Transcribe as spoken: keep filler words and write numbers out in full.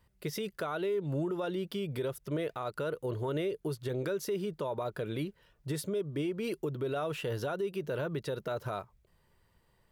किसी काले मूंड़वाली की गिरफ़्त में आकर, उन्होंने, उस जंगल से ही तौबा कर ली, जिसमें बेबी ऊदबिलाव शहज़ादे की तरह बिचरता था